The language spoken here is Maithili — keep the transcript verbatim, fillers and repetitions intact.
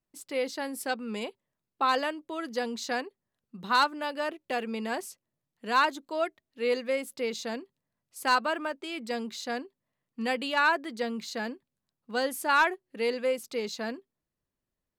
स्टेशनसभमे Palanpur junction, Bhavnagar terminus, Rajkot railway station, Sabarmati junction, Nadiad junction, Valsad railway station,